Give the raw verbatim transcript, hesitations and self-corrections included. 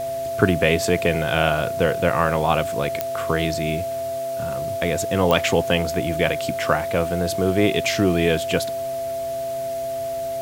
pretty basic, and uh, there there aren't a lot of like crazy, um, I guess, intellectual things that you've got to keep track of in this movie. It truly is just